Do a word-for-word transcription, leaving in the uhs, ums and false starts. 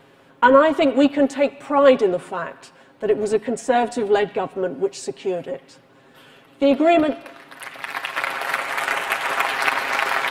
And I think we can take pride in the fact that it was a Conservative-led government which secured it. The agreement